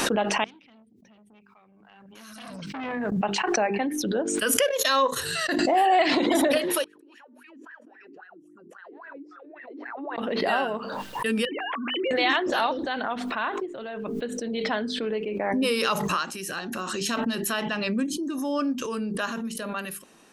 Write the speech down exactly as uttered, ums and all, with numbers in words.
zu Lateintänzen gekommen. Ähm, zum Beispiel Bachata, kennst du das? Das kenne ich auch. Ich kenn von Auch ich ja. auch. Und gelernt auch dann auf Partys oder bist du in die Tanzschule gegangen? Nee, auf Partys einfach. Ich habe eine Zeit lang in München gewohnt und da hat mich dann meine